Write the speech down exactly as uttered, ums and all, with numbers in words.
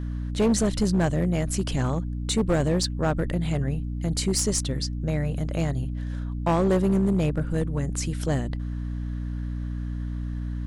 James left his mother, Nancy Kell, two brothers, Robert and Henry, and two sisters, Mary and Annie, all living in the neighborhood whence he fled.